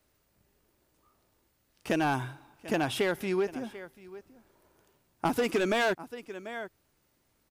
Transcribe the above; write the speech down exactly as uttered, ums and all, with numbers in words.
Can I can I share a few with you? I think in America, I think in America.